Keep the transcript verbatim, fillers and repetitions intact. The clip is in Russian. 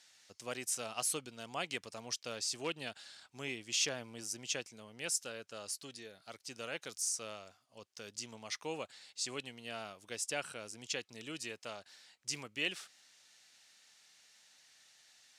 творится особенная магия, потому что сегодня мы вещаем из замечательного места. Это студия Arctida Records от Димы Машкова. Сегодня у меня в гостях замечательные люди. Это Дима Бельф.